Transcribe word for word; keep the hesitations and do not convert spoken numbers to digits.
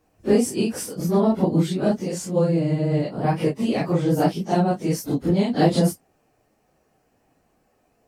SpaceX znova používa tie svoje rakety, akože zachytáva tie stupne. Najčastejšie